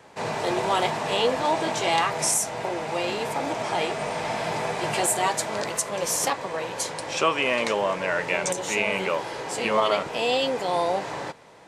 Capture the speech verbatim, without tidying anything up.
Then you want to angle the jacks away from the pipe, because that's where it's going to separate. Show the angle on there again. The angle. You. So you, you want to angle